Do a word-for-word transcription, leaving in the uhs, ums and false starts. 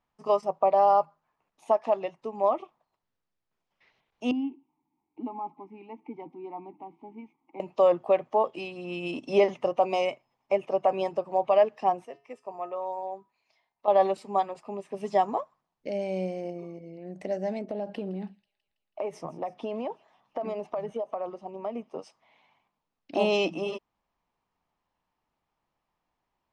riesgosa para sacarle el tumor y lo más posible es que ya tuviera metástasis en todo el cuerpo y, y el, tratame, el tratamiento como para el cáncer, que es como lo, para los humanos, ¿cómo es que se llama? Eh, el tratamiento, la quimio. Eso, la quimio, también es parecida para los animalitos. Y, Ok. y